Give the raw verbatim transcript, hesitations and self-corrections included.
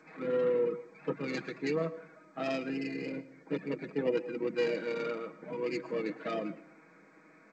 to sam ne očekivao, ali to sam očekivao da će da bude ovoliko ovih